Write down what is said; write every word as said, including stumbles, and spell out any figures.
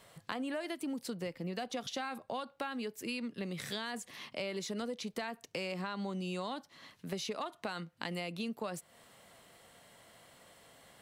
אני לא יודעת אם הוא צודק, אני יודעת שעכשיו עוד פעם יוצאים למכרז אה, לשנות את שיטת אה, המוניות, ושעוד פעם הנהגים כועסים.